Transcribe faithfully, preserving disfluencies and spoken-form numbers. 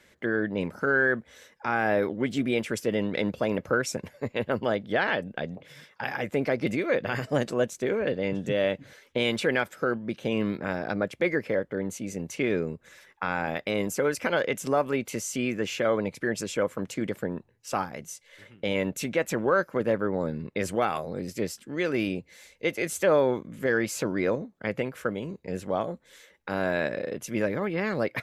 named Herb. Uh, would you be interested in, in playing a person? And I'm like, yeah, I, I think I could do it. Let, let's do it. And uh, and sure enough, Herb became uh, a much bigger character in season two. Uh, and so it's kind of, it's lovely to see the show and experience the show from two different sides, mm-hmm. and to get to work with everyone as well is just really, it, it's still very surreal, I think, for me as well. Uh, to be like, oh yeah, like